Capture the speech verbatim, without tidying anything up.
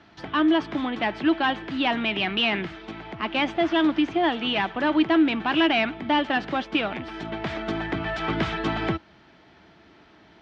amb les comunitats locals i el medi ambient. Aquesta és la notícia del dia, però avui també en parlarem d'altres qüestions.